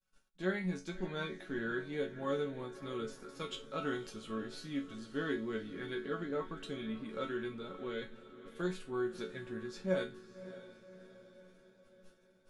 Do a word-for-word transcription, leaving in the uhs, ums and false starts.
During his diplomatic career, he had more than once noticed that such utterances were received as very witty, and at every opportunity he uttered in that way the first words that entered his head.